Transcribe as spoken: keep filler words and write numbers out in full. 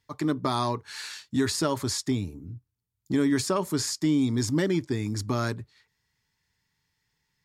talking about your self-esteem. You know, your self-esteem is many things, but